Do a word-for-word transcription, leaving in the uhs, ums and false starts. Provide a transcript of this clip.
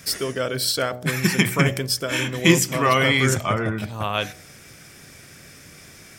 Still got his saplings and Frankenstein in the world. He's growing his own. God.